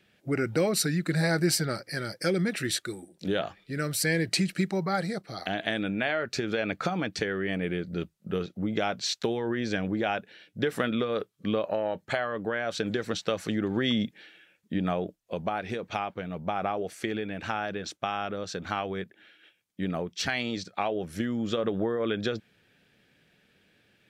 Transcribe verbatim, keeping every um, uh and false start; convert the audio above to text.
with adults so you can have this in a in an elementary school. Yeah. You know what I'm saying? And teach people about hip hop. And, and the narratives and the commentary in it is the, the we got stories and we got different little, little uh, paragraphs and different stuff for you to read, you know, about hip hop and about our feeling and how it inspired us and how it, you know, changed our views of the world and just